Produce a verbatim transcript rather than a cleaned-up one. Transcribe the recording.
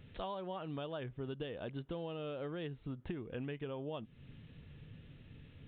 That's all I want in my life for the day. I just don't want to erase the two and make it a one.